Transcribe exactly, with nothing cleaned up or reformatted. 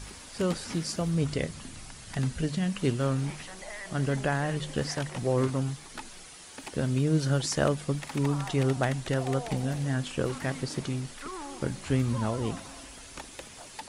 So she submitted and presently learned, under dire stress of boredom, to amuse herself a good deal by developing a natural capacity for dreaming away.